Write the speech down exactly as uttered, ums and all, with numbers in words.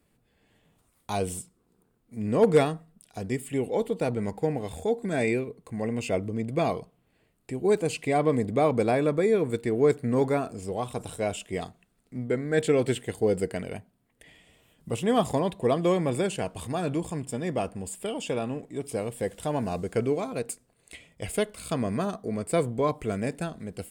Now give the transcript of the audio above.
אז נוגה, עדיף לראות אותה במקום רחוק מהעיר, כמו למשל במדבר. תראו את השקיעה במדבר בלילה בעיר, ותראו את נוגה זורחת אחרי השקיעה. באמת שלא תשכחו את זה כנראה. בשנים האחרונות כולם מדברים על זה שהפחמן הדו-חמצני באטמוספירה שלנו יוצר אפקט חממה בכדור הארץ. אפקט חממה הוא מצב בו הפלנטה